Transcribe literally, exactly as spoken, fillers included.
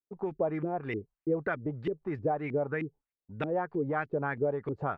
को परिवारले एउटा विज्ञप्ति जारी गर्दै दयाको याचना गरेको छ।